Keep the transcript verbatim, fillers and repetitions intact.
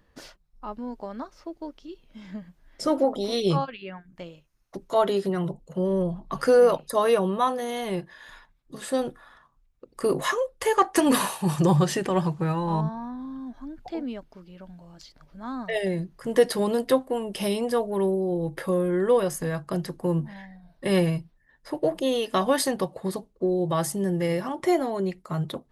아무거나 소고기? 소고기, 국거리용. 네. 국거리 그냥 넣고. 아, 그, 네. 저희 엄마는 무슨, 그, 황태 같은 거 넣으시더라고요. 아, 황태미역국 이런 거 하시는구나. 네. 근데 저는 조금 개인적으로 별로였어요. 약간 조금, 어, 예. 소고기가 훨씬 더 고소고 맛있는데, 황태 넣으니까 조금